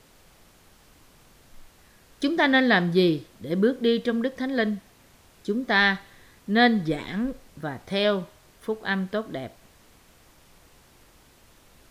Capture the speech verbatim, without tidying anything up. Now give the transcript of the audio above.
Chúng ta nên làm gì để bước đi trong Đức Thánh Linh? Chúng ta nên giảng và theo phúc âm tốt đẹp.